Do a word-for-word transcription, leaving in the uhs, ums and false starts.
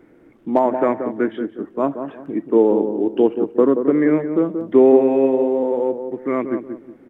Мал шансът беше с нас и то от още от първата минута до последната